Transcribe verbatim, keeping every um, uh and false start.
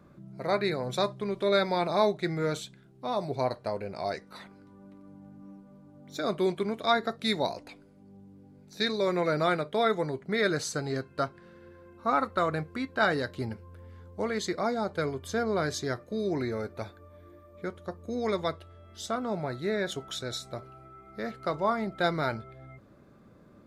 Radio on sattunut olemaan auki myös aamuhartauden aikaan. Se on tuntunut aika kivalta. Silloin olen aina toivonut mielessäni, että hartauden pitäjäkin olisi ajatellut sellaisia kuulijoita, jotka kuulevat sanoma Jeesuksesta ehkä vain tämän